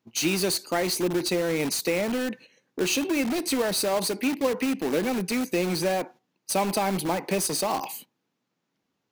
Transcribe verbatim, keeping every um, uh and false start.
Jesus Christ libertarian standard? Or should we admit to ourselves that people are people? They're going to do things that sometimes might piss us off.